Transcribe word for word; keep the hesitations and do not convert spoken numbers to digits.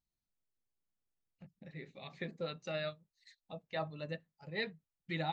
अरे वाह, फिर तो अच्छा है। अब अब क्या बोला जाए। अरे विराट